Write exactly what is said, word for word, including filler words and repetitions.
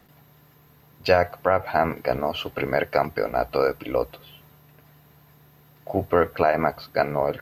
Jack Brabham ganó su primer campeonato de pilotos. Cooper Climax ganó el